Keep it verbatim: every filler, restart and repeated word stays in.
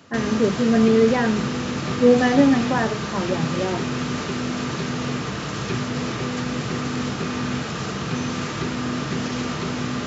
อ่านหนังสือพิมพ์วันนี้หรือยังรู้ไหมเรื่องนั้นกว่าเป็นข่าวใหญ่แล้ว